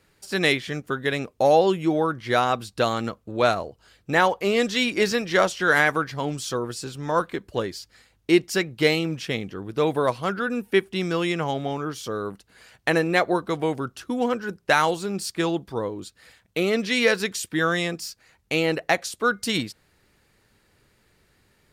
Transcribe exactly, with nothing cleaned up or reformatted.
destination for getting all your jobs done well. Now, Angie isn't just your average home services marketplace. It's a game changer with over one hundred fifty million homeowners served and a network of over two hundred thousand skilled pros. Angie has experience and expertise